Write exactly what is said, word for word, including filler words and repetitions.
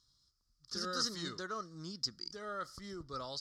There, are a few. There don't need to be. There are a few, but also